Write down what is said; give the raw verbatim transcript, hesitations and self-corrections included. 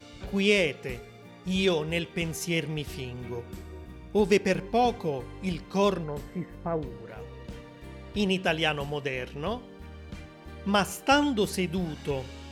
quiete io nel pensier mi fingo, ove per poco il cor non si spaura. In italiano moderno: ma stando seduto